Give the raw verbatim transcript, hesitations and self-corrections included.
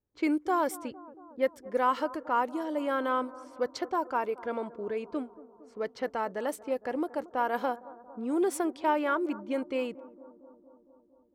चिन्ता अस्ति यत् ग्राहककार्यालयानां स्वच्छताकार्यक्रमं पूरयितुं स्वच्छतादलस्य कर्मकर्तारः न्यूनसङ्ख्यायां विद्यन्ते इति।